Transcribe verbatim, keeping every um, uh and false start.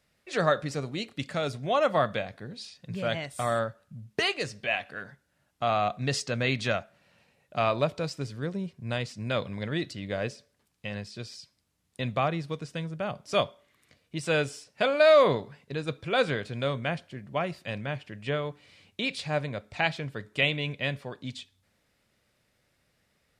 Major Heart Piece of the Week because one of our backers, in yes. fact, our biggest backer, uh, Mister Major, uh, left us this really nice note. I'm going to read it to you guys, and it's just embodies what this thing's about. So, he says, "Hello! It is a pleasure to know Master Wife and Master Joe, each having a passion for gaming and for each